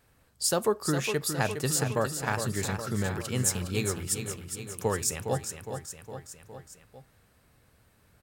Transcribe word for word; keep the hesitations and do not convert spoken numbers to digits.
Several cruise Several ships cruise have ships disembarked have passengers and crew members in San Diego recently, for example.